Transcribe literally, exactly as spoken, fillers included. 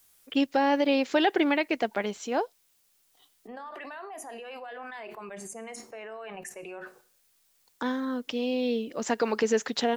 Qué padre. ¿Fue la primera que te apareció? No, primero me salió igual una de conversaciones, pero en exterior. Ah, ok. O sea, como que se escucharan